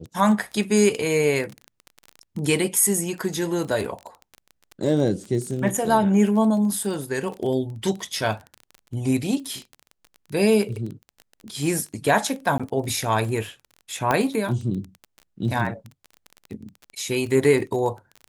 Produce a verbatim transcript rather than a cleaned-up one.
tank gibi e, gereksiz yıkıcılığı da yok. Evet, Mesela kesinlikle. Nirvana'nın sözleri oldukça lirik ve his- gerçekten o bir şair. Şair ya. Yani şeyleri o